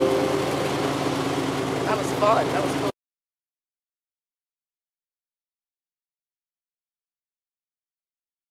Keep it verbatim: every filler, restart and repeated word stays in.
That was fun. That was cool.